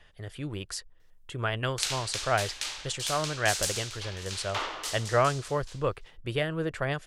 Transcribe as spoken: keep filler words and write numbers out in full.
In a few weeks, to my no small surprise, Mister Solomon Rapid again presented himself, and drawing forth the book, began with a triumphant